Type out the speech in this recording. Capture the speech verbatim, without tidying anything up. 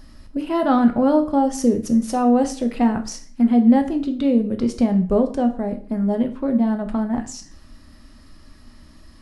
We had on oilcloth suits and sou'wester caps, and had nothing to do but to stand bolt upright and let it pour down upon us.